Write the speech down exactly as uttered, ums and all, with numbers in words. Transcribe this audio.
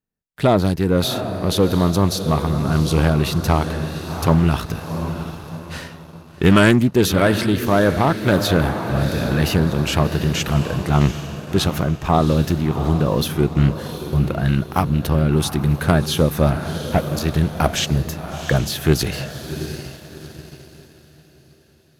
Klar seid ihr das. Was sollte man sonst machen an einem so herrlichen Tag? Tom lachte. Immerhin gibt es reichlich freie Parkplätze, meinte er lächelnd und schaute den Strand entlang, bis auf ein paar Leute, die ihre Hunde ausführten, und einen abenteuerlustigen Kitesurfer hatten sie den Abschnitt ganz für sich.